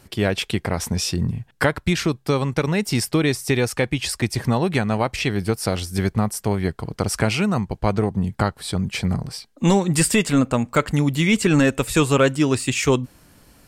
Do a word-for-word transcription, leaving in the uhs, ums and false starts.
Такие очки красно-синие. Как пишут в интернете, история стереоскопической технологии, она вообще ведется аж с девятнадцатого века. Вот расскажи нам поподробнее, как все начиналось. Ну, действительно, там, как ни удивительно, это все зародилось еще